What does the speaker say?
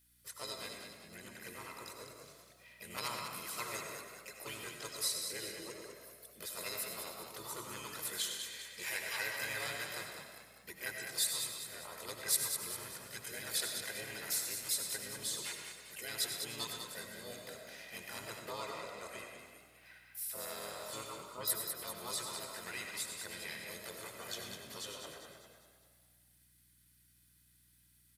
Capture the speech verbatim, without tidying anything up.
قدم برنامج الملعب القدم. الملعب بيخرج كل الطاقة السلبية اللي جواك بتخرجها في الملعب وبتخرج منه كفريش. دي حاجة حاجة تانية بقى إن أنت بتجدد أصلا عضلات جسمك كلها. ممكن تلاقي نفسك بتقلل من السرير مثلا تاني يوم الصبح بتلاقي نفسك بتقوم نطق، فاهم؟ أنت أنت عندك باور رهيب. فواظب تبقى مواظب على التمارين أصلا كمان، يعني لو أنت بتروح بقى عشان منتظر على